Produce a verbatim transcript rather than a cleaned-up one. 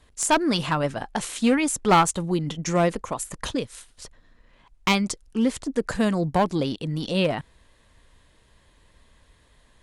Suddenly, however, a furious blast of wind drove across the cliffs and lifted the colonel bodily in the air.